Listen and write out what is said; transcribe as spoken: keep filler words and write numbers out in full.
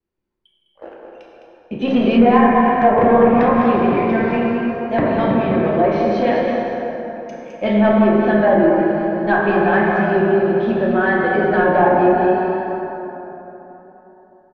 If you can do that, that will really help you in your journey. That will help you in your relationship. It'll help you if somebody's not being nice to you. You can keep in mind that it's not about you.